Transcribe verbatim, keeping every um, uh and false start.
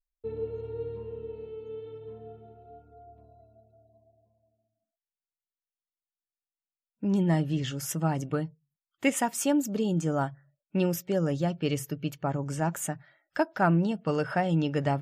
Ненавижу свадьбы. Ты совсем сбрендила? Не успела я переступить порог ЗАГСа, как ко мне, полыхая негодованием,